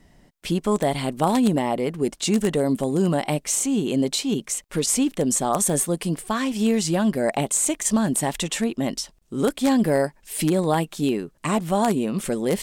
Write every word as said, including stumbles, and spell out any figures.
People that had volume added with Juvederm Voluma X C in the cheeks perceived themselves as looking five years younger at six months after treatment. Look younger, feel like you. Add volume for Lift